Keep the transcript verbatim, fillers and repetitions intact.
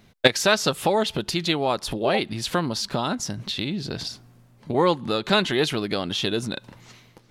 Excessive force, but T J Watt's white. He's from Wisconsin. Jesus. World, the country is really going to shit, isn't it?